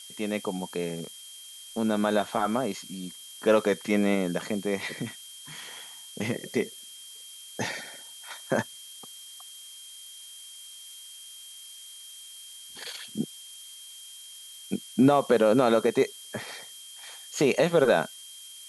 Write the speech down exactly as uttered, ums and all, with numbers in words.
tiene como que una mala fama y, y creo que tiene la gente... eh, ti- no, pero no, lo que te... Sí, es verdad.